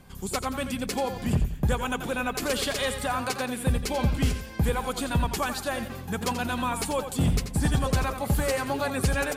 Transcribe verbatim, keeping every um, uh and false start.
Usakambe ndine Bobby Davana bwena na pressure Esther anga kaniseni pompi Vela kochena ma punchline Nepanga na maasoti Sidi magara pofea Monga nezena